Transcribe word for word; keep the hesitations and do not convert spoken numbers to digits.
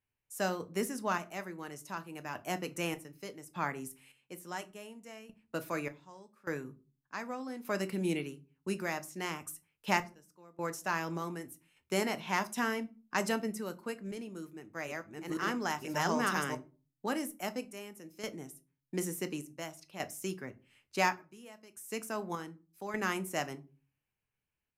So this is why everyone is talking about epic dance and fitness parties. It's like game day, but for your whole crew. I roll in for the community. We grab snacks, catch the scoreboard-style moments. Then at halftime, I jump into a quick mini movement break, and I'm laughing the whole time. What is epic dance and fitness? Mississippi's best-kept secret. B Epic six oh one, four nine seven.